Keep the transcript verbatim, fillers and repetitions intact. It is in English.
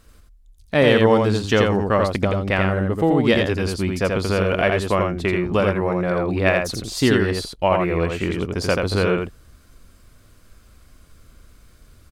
Hey everyone, this is Joe from Across the Gun Counter, and before we get into this week's episode, I just wanted to let everyone know we had some serious audio issues with this episode.